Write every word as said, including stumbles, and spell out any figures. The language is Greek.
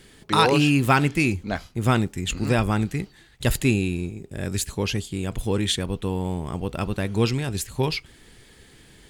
Ποιός... Α, η Vanity. Ναι. Η Vanity, η σπουδαία mm. Vanity. Και αυτή ε, δυστυχώς έχει αποχωρήσει από, το, από, από τα εγκόσμια, δυστυχώς.